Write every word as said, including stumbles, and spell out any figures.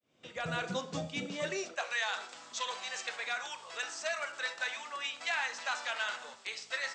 Ganar con tu quinielita real. Solo tienes que pegar uno, del cero al treinta y uno y ya estás ganando. Estrés